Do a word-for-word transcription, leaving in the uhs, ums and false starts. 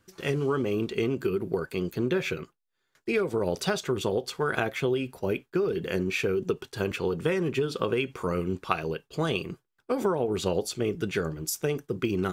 and remained in good working condition. The overall test results were actually quite good and showed the potential advantages of a prone pilot plane. Overall results made the Germans think the B